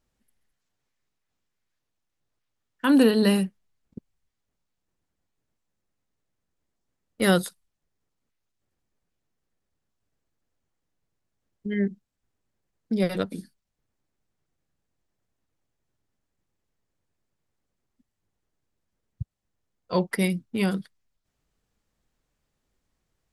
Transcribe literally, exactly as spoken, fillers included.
الحمد لله. يلا. مم. يلا بينا. اوكي يلا.